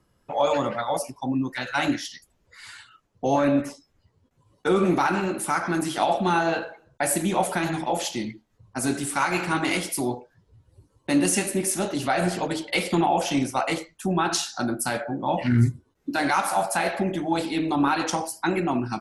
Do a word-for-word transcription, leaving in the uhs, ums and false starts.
Euro dabei rausgekommen und nur Geld reingesteckt. Und irgendwann fragt man sich auch mal, weißt du, wie oft kann ich noch aufstehen? Also die Frage kam mir echt so, wenn das jetzt nichts wird, ich weiß nicht, ob ich echt nochmal aufstehe. Es war echt too much an dem Zeitpunkt auch. Mhm. Und dann gab es auch Zeitpunkte, wo ich eben normale Jobs angenommen habe.